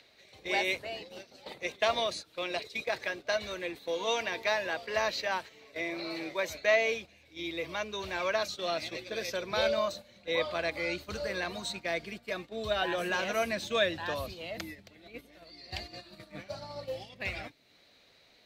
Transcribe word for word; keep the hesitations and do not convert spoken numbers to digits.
Eh, estamos con las chicas cantando en el fogón acá en la playa en West Bay y les mando un abrazo a sus tres hermanos eh, para que disfruten la música de Cristian Puga, Los Ladrones Sueltos. Así es. Listo. Gracias. Bueno.